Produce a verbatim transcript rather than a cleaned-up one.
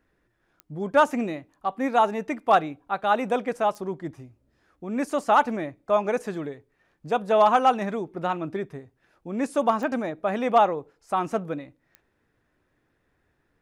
बूटा सिंह ने अपनी राजनीतिक पारी अकाली दल के साथ शुरू की थी। उन्नीस सौ साठ में कांग्रेस से जुड़े, जब जवाहरलाल नेहरू प्रधानमंत्री थे। उन्नीस सौ बासठ में पहली बार वो सांसद बने।